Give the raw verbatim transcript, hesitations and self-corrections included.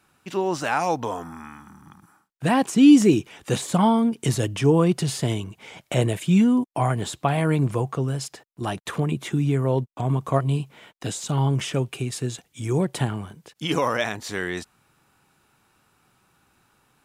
Beatles album? That's easy. The song is a joy to sing. And if you are an aspiring vocalist like twenty-two-year-old Paul McCartney, the song showcases your talent. Your answer is